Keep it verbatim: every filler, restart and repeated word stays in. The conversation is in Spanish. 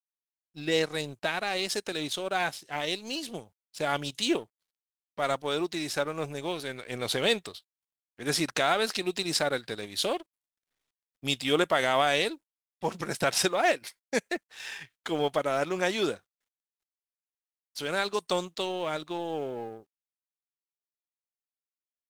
le rentara ese televisor a, a él mismo, o sea, a mi tío, para poder utilizarlo en los negocios, en, en los eventos. Es decir, cada vez que él utilizara el televisor, mi tío le pagaba a él por prestárselo a él, como para darle una ayuda. Suena algo tonto, algo